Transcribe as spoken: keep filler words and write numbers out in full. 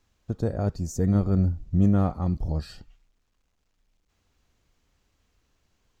er die Sängerin Nina Ambrosch.